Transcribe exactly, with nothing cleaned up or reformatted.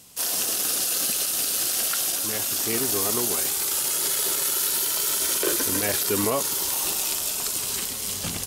Mashed potatoes are on the way. To mash them up.